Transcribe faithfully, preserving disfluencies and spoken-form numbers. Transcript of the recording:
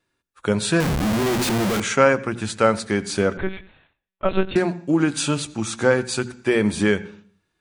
В конце имеется небольшая протестантская церковь, а затем улица спускается к Темзе,